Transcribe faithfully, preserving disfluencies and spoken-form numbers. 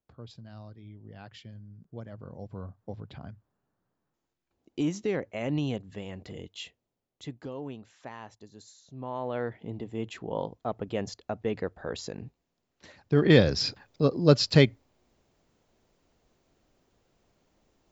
personality, reaction, whatever over over time. Is there any advantage to going fast as a smaller individual up against a bigger person? There is. L- let's take